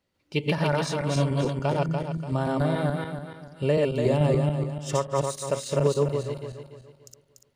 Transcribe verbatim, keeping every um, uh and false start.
Kita harus menentukan mana led yang short tersebut.